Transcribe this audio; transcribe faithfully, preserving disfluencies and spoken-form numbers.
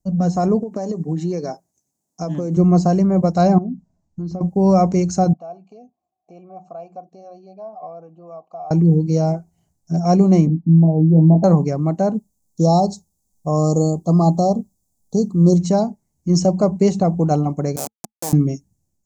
मसालों को पहले भूजिएगा। अब हम्म। जो मसाले मैं बताया हूँ उन सबको आप एक साथ डाल के तेल में फ्राई करते रहिएगा। और जो आपका आलू हो गया, आलू नहीं, म- ये मटर हो गया, मटर, प्याज और टमाटर, ठीक, मिर्चा, इन सब का पेस्ट आपको डालना पड़ेगा पैन में।